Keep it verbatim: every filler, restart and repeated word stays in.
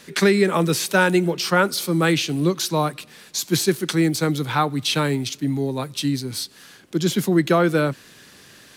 and understanding what transformation looks like specifically in terms of how we change to be more like Jesus. But just before we go there,